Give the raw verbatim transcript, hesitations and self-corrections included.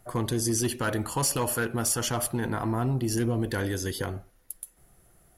konnte sie sich bei den Crosslauf-Weltmeisterschaften in Amman die Silbermedaille sichern.